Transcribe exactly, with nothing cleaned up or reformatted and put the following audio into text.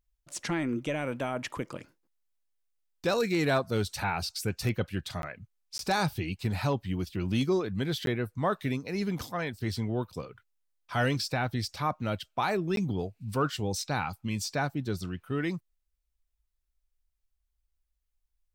Let's try and get out of Dodge quickly. Delegate out those tasks that take up your time. Staffy can help you with your legal, administrative, marketing, and even client-facing workload. Hiring Staffy's top-notch bilingual virtual staff means Staffy does the recruiting,